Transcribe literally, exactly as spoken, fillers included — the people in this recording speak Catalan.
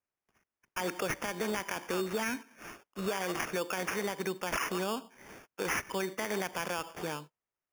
Al costat de la capella hi ha els locals de l'agrupació Escolta de la parròquia.